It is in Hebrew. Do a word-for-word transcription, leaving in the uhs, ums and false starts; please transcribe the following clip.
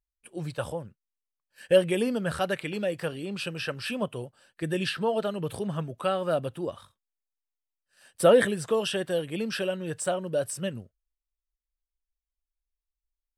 וביטחון. הרגלים הם אחד הכלים העיקריים שמשמשים אותו כדי לשמור אותנו בתחום המוכר והבטוח. צריך לזכור שאת ההרגלים שלנו יצרנו בעצמנו.